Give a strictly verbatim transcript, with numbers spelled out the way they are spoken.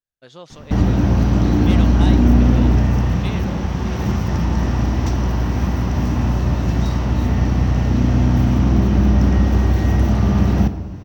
Eso, eso, eso. Pero hay, pero, pero.